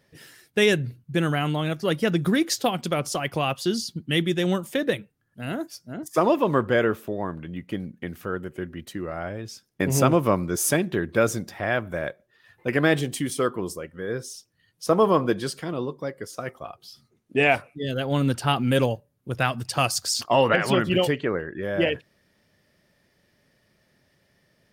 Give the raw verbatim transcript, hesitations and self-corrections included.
they had been around long enough to like, yeah, the Greeks talked about Cyclopses. Maybe they weren't fibbing. Huh? Huh? Some of them are better formed, and you can infer that there'd be two eyes. And mm-hmm. some of them, the center doesn't have that. Like, imagine two circles like this. Some of them that just kind of look like a Cyclops. Yeah. Yeah, that one in the top middle without the tusks. Oh, that so one in particular. Yeah. Yeah.